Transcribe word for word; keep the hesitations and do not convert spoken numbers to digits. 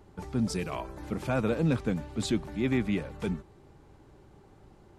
punt za. Vir verdere inligting besoek w w w punt